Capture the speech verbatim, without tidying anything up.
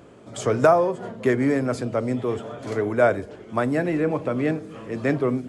Soldados que viven en asentamientos irregulares. Mañana iremos también dentro